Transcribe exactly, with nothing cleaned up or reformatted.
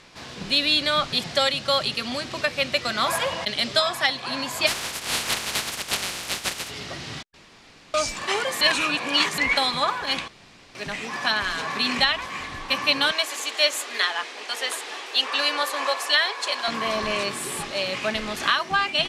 divino, histórico y que muy poca gente conoce. En, en todos al iniciar los tours en todo, es lo que nos gusta brindar, que es que no necesites nada. Entonces incluimos un box lunch en donde les eh, ponemos agua,